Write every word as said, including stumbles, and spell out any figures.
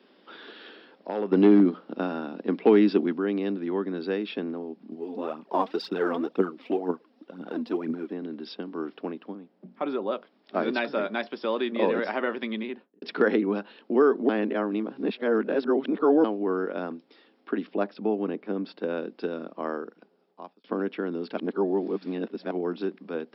all of the new uh, employees that we bring into the organization will, will uh, office there on the third floor uh, until we move in in December of twenty twenty. How does it look? Is uh, it a nice, uh, nice facility? You oh, have everything you need? It's great. Well, we're we're, we're um, pretty flexible when it comes to, to our office furniture and those type of we're whipping it at the boards it, but